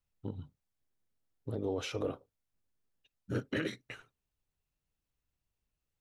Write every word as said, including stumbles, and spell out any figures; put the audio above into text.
مم. ما جوه الشجرة.